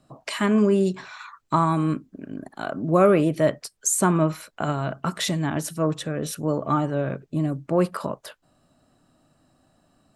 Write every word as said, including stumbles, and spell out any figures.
Can we um, uh, worry that some of uh, Akşener's voters will either, you know, boycott